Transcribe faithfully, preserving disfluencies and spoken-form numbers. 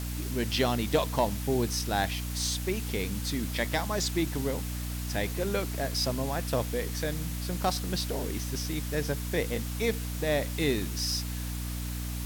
rajani.com forward slash speaking to check out my speaker reel, take a look at some of my topics and some customer stories to see if there's a fit. And if there is,